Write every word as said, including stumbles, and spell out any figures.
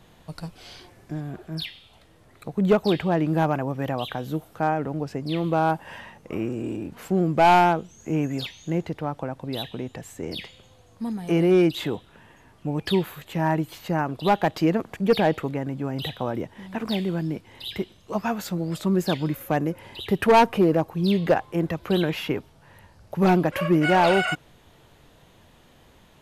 waka mm -mm. okujjako wetwalinga abaana bwabeera wakazuka longose ennyumba e, fumba ebyo naye tetwakolako byakuleeta ssente era ekyo mu butuufu kyali kikyamu kuba kati era tujja twali twogera ne Joanne Takawalya katugenda ne banne obusomesa buli fane tetwakeera kuyiga entrepreneurship kubanga tubeeraawo